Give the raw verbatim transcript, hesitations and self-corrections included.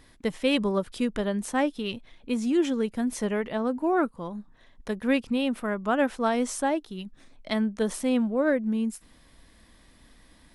The fable of Cupid and Psyche is usually considered allegorical. The Greek name for a butterfly is Psyche, and the same word means